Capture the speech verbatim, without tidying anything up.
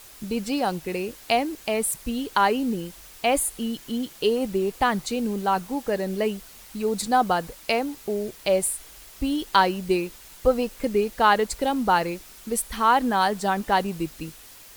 Digi ਅੰਕੜੇ M S P ਆਈ ਨੇ S E ਈ ਏ ਦੇ ਢਾਂਚੇ ਨੂੰ ਲਾਗੂ ਕਰਨ ਲਈ ਯੋਜਨਾਬੱਧ ਐੱਮ ਓ ਐੱਸ ਪੀ ਆਈ ਦੇ ਭਵਿੱਖ ਦੇ ਕਾਰਜਕ੍ਰਮ ਬਾਰੇ ਵਿਸਥਾਰ ਨਾਲ ਜਾਣਕਾਰੀ ਦਿੱਤੀ।